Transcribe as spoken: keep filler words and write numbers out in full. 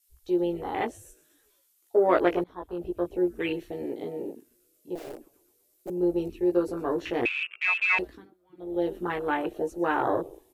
doing this, or like in helping people through grief and, and you know, moving through those emotions, I kind of want to live my life as well